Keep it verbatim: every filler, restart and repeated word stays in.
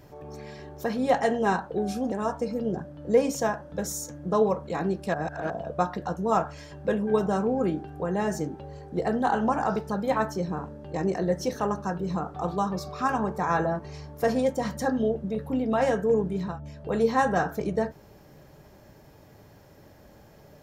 فهي أن وجود مراتهن ليس بس دور يعني كباقي الأدوار، بل هو ضروري ولازم، لأن المرأة بطبيعتها يعني التي خلق بها الله سبحانه وتعالى فهي تهتم بكل ما يدور بها. ولهذا فإذا